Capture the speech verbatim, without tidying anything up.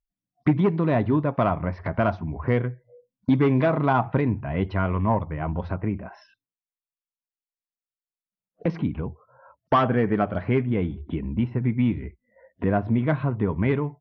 pidiéndole ayuda para rescatar a su mujer y vengar la afrenta hecha al honor de ambos atridas. Esquilo, padre de la tragedia y quien dice vivir de las migajas de Homero,